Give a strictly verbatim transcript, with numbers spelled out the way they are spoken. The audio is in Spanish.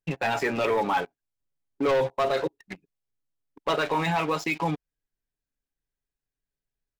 están haciendo algo mal. Los patacones, patacón es algo así como